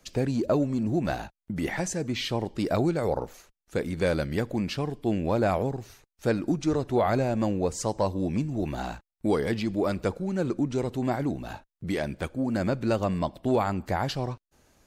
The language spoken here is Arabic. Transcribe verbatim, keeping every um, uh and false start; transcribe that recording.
اشتري أو منهما بحسب الشرط أو العرف، فإذا لم يكن شرط ولا عرف فالأجرة على من وسطه منهما. ويجب أن تكون الأجرة معلومة بأن تكون مبلغا مقطوعا كعشرة